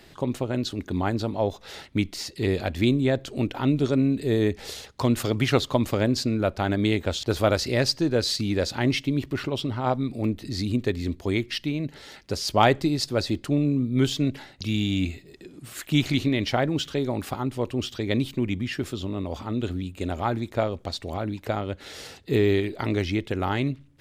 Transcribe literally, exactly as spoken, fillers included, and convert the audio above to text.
Konferenz und gemeinsam auch mit äh, Adveniat und anderen äh, Konfer- Bischofskonferenzen Lateinamerikas. Das war das Erste, dass sie das einstimmig beschlossen haben und sie hinter diesem Projekt stehen. Das Zweite ist, was wir tun müssen, die kirchlichen Entscheidungsträger und Verantwortungsträger, nicht nur die Bischöfe, sondern auch andere wie Generalvikare, Pastoralvikare, äh, engagierte Laien,